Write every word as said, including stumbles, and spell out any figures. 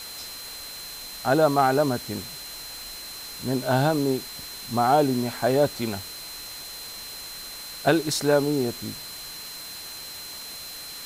على معلمة من أهم معالم حياتنا الإسلامية